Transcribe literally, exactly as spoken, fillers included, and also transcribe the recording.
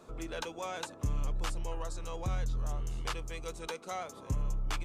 Bleed like the wise. Uh, I put some more rocks in the watch. Uh, middle finger to the cops. Uh,